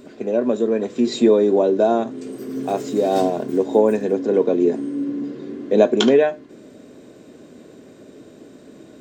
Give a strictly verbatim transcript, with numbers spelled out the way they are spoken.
generar mayor beneficio e igualdad hacia los jóvenes de nuestra localidad. En la primera,